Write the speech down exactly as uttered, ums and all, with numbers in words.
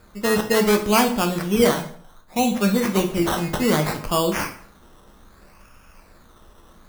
So Silver Blythe on his way home for his vacation too, I suppose.